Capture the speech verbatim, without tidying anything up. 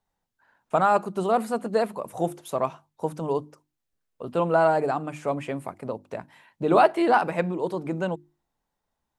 فانا كنت صغير في سته ابتدائي، فك- فخفت بصراحه، خفت من القطه. قلت لهم لا لا يا جدعان مشروع مش هينفع كده وبتاع. دلوقتي لا، بحب القطط جدا.